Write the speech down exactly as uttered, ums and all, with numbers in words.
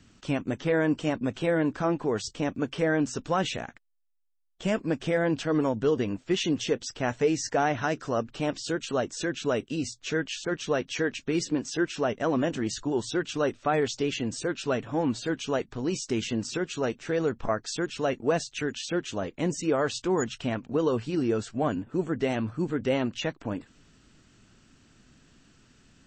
Camp McCarran, Camp McCarran Concourse, Camp McCarran Supply Shack, Camp McCarran Terminal Building, Fish and Chips Cafe, Sky High Club, Camp Searchlight, Searchlight East Church, Searchlight Church Basement, Searchlight Elementary School, Searchlight Fire Station, Searchlight Home, Searchlight Police Station, Searchlight Trailer Park, Searchlight West Church, Searchlight N C R Storage Camp, Willow Helios one, Hoover Dam, Hoover Dam Checkpoint.